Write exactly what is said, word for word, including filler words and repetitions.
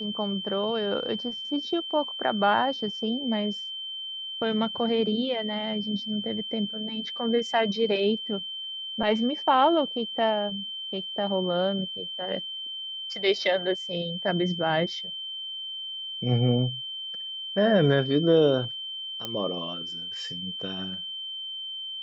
encontrou. Eu, eu te senti um pouco para baixo, assim, mas foi uma correria, né? A gente não teve tempo nem de conversar direito. Mas me fala o que que tá, o que que tá rolando, o que que tá te deixando assim, cabisbaixo. Uhum. É, minha vida amorosa, assim, tá,